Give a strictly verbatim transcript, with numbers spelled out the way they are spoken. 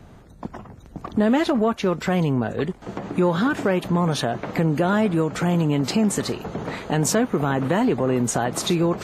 No matter what your training mode, your heart rate monitor can guide your training intensity and so provide valuable insights to your